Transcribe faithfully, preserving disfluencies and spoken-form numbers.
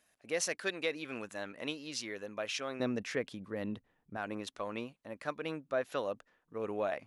I guess I couldn't get even with them any easier than by showing them the trick, he grinned, mounting his pony, and accompanied by Philip, rode away.